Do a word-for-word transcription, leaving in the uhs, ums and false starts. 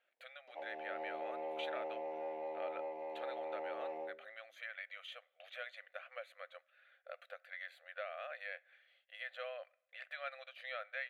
듣는 분들에 비하면 혹시라도 아, 전화가 온다면 박명수의 라디오쇼 무지하게 재밌다 한 말씀만 좀 아, 부탁드리겠습니다. 예, 이게 저 일 등 하는 것도 중요한데